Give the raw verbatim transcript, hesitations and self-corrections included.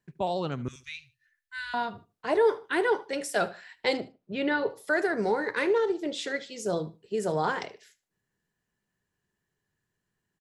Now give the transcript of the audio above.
ball in a movie? Uh, I don't, I don't think so. And, you know, furthermore, I'm not even sure he's, a, he's alive.